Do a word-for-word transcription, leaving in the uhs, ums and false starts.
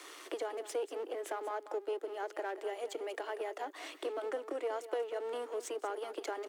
की जानिब से इन इल्ज़ामात को बेबुनियाद करार दिया है, जिनमें कहा गया था कि मंगल को रियाज पर यमनी हौसी बागियों की जानिब